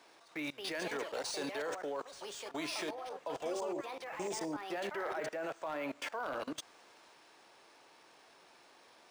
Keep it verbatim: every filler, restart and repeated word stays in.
be genderless, and therefore we should avoid using gender-identifying terms